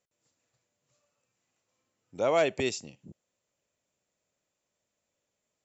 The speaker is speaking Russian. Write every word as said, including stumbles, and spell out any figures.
давай песни